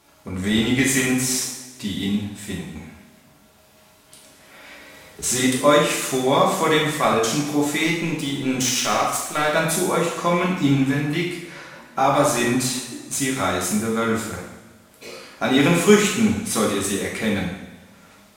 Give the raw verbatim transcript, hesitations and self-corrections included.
Und wenige sind's, die ihn finden. Seht euch vor vor den falschen Propheten, die in Schafskleidern zu euch kommen, inwendig, aber sind sie reißende Wölfe. An ihren Früchten sollt ihr sie erkennen.